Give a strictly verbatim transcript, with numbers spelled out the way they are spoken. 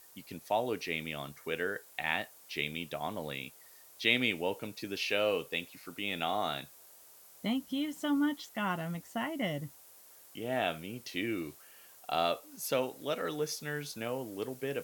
you can follow Jamie on Twitter at Jamie Donnelly. Jamie, welcome to the show. Thank you for being on. Thank you so much, Scott. I'm excited. Yeah, me too. Uh, so let our listeners know a little bit